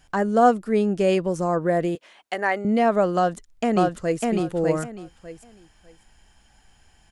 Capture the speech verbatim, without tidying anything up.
I love Green Gables already, and I never loved any loved place any before. Place, any place, any place.